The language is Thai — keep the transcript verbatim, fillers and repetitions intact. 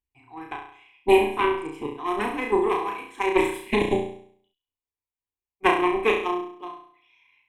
ออยแบบเน้นฟังเฉยๆออยไม่ค่อยรู้หรอกว่าเอ๊ะใครเป็นใครแบบลองเกิดลองลอง